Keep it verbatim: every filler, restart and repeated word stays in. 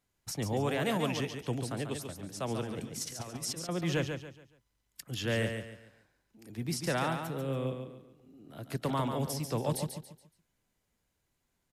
vlastne hovorí, ja nehovorím, že k tomu sa nedostaneme, samozrejme, ale vy ste pravili, že, že vy by ste rád, keď to mám ocitov, ocitov,